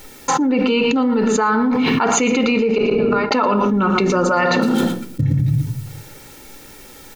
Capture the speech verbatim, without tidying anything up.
Begegnung mit Sang erzählte die Legende weiter unten auf dieser Seite.